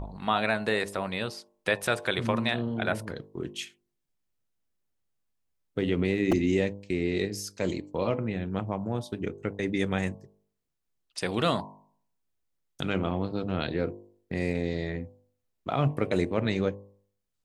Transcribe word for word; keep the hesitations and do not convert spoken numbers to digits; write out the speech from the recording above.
más grande de Estados Unidos? Texas, California, No, Alaska. pucha. Pues yo me diría que es California, el más famoso. Yo creo que ahí vive más gente. ¿Seguro? Ah, no, el más famoso es Nueva York. Eh, vamos por California igual.